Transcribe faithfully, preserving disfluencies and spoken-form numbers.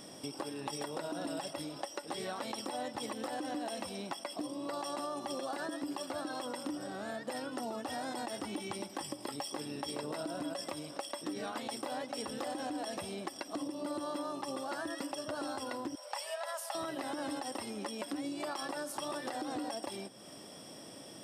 بكل وادي لعباد الله. الله أكبر هذا المنادي في كل وادي لعباد الله. الله أكبر إلى صلاتي حي على صلاتي.